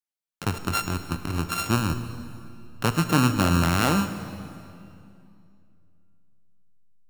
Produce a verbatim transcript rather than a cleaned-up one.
Das ist doch nicht normal.